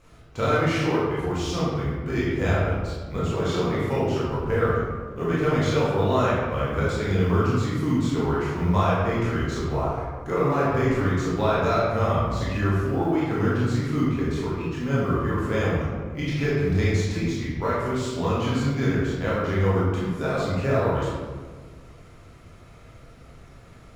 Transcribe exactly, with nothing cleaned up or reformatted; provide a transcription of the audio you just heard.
Time is short before something big happens. That's why so many folks are preparing. They're becoming self-reliant by investing in emergency food storage from My Patriot Supply. Go to my patriot supply dot com and secure four-week emergency food kits for each member of your family. Each kit contains tasty breakfasts, lunches, and dinners, averaging over two thousand calories